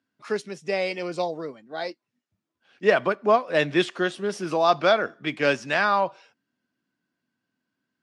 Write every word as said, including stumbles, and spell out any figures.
Christmas Day and it was all ruined, right? Yeah, but well, and this Christmas is a lot better because now